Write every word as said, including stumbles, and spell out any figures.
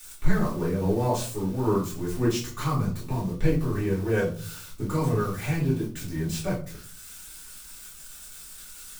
Apparently, at a loss for words with which to comment upon the paper he had read, the governor handed it to the inspector.